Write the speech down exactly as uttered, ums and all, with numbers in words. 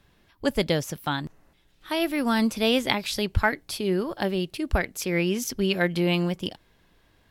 with a dose of fun. Hi everyone, today is actually part two of a two-part series we are doing with the